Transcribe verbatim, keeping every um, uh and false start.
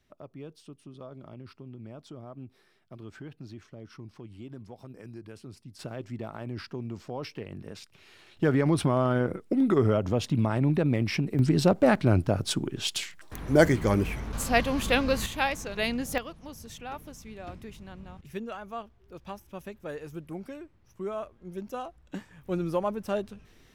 ab jetzt sozusagen eine Stunde mehr zu haben. Andere fürchten sich vielleicht schon vor jedem Wochenende, dass uns die Zeit wieder eine Stunde vorstellen lässt. Ja, wir haben uns mal umgehört, was die Meinung der Menschen im Weserbergland dazu ist. Merke ich gar nicht. Zeitumstellung ist scheiße, dann ist der Rhythmus des Schlafes wieder durcheinander. Ich finde einfach, das passt perfekt, weil es wird dunkel, früher im Winter und im Sommer wird es halt